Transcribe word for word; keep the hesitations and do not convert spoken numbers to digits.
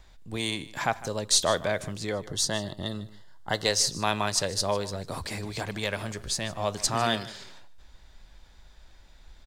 we have to like start back from zero percent. And I guess my mindset is always like, okay, we got to be at one hundred percent all the time.